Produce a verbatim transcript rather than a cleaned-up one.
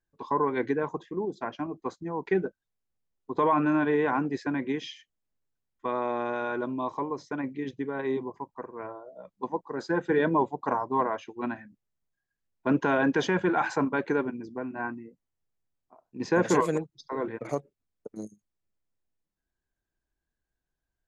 التخرج كده اخد فلوس عشان التصنيع وكده. وطبعا انا ليه عندي سنه جيش، فلما اخلص سنه الجيش دي بقى ايه بفكر بفكر اسافر، يا اما بفكر ادور على شغلانه هنا. فانت انت شايف إيه الاحسن بقى كده بالنسبه لنا؟ يعني انا نسافر شايف ان ولا انت نشتغل هنا؟ تحط